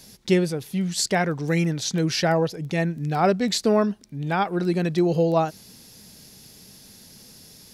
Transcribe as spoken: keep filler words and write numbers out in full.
Gave us a few scattered rain and snow showers. Again, not a big storm, not really going to do a whole lot.